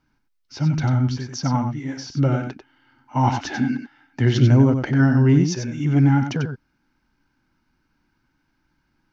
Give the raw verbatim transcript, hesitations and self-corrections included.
Sometimes it's obvious, but often there's no apparent reason even after